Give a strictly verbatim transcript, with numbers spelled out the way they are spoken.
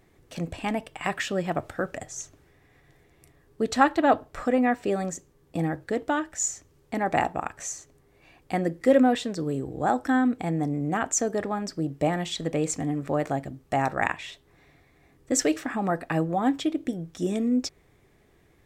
Can panic actually have a purpose? We talked about putting our feelings in our good box and our bad box. And the good emotions we welcome and the not so good ones we banish to the basement and avoid like a bad rash. This week for homework, I want you to begin to